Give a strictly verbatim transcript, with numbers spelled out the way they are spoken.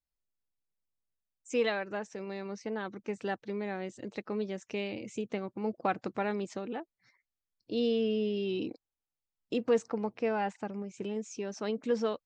Sí, la verdad estoy muy emocionada porque es la primera vez, entre comillas, que sí tengo como un cuarto para mí sola y, y pues como que va a estar muy silencioso. Incluso